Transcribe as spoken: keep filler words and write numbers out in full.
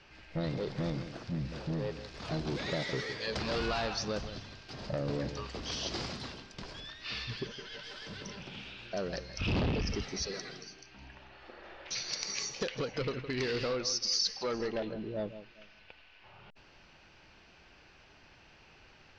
Hang, wait, hang, hang. I will cap it. I have no lives left. Oh yeah. Alright, let's get this over. Look over here, I was squirming on the ground.